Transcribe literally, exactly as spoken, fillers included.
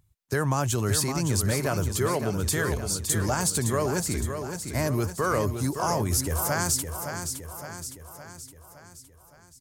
Their modular Their seating modular is made out of durable out materials, materials to last and grow with you. With you. And with Burrow, you always get fast. Get fast, get fast, get fast, get fast.